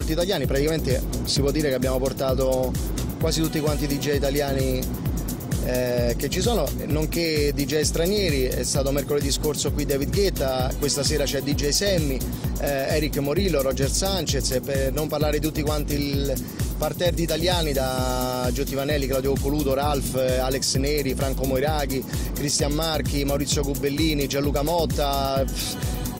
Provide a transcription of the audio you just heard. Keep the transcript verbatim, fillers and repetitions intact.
Gli italiani praticamente si può dire che abbiamo portato quasi tutti quanti D J italiani eh, che ci sono, nonché D J stranieri. È stato mercoledì scorso qui David Guetta, questa sera c'è D J Sammy, eh, Eric Morillo, Roger Sanchez, per non parlare di tutti quanti il parterre di italiani, da Giotti Vanelli, Claudio Coluto, Ralph, Alex Neri, Franco Moiraghi, Cristian Marchi, Maurizio Gubellini, Gianluca Motta.